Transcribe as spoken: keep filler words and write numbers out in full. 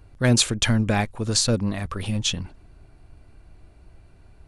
Ransford turned back with a sudden apprehension.